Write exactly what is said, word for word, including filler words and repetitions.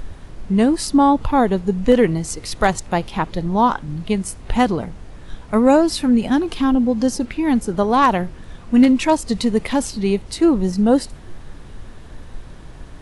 No small part of the bitterness expressed by Captain Lawton against the peddler arose from the unaccountable disappearance of the latter when entrusted to the custody of two of his most